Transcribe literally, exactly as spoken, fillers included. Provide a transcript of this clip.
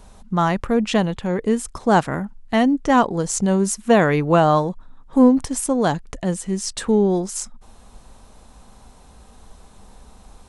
My progenitor is clever, and doubtless knows very well whom to select as his tools.